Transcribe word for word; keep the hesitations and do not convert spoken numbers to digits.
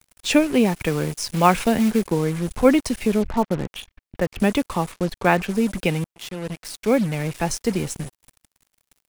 Shortly afterwards, Marfa and Grigori reported to Fyodor Pavlovich that Smerdyakov was gradually beginning to show an extraordinary fastidiousness.